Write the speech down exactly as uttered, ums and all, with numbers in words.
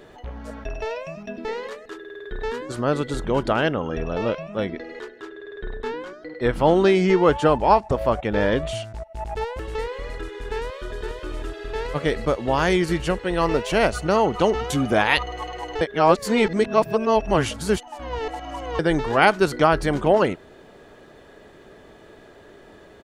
Just might as well just go diagonally. Like, look, like, if only he would jump off the fucking edge. Okay, but why is he jumping on the chest? No, don't do that. And then grab this goddamn coin.